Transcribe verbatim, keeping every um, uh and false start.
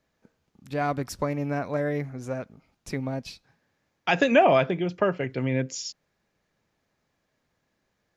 job explaining that, Larry? Was that too much? I think no. I think it was perfect. I mean, it's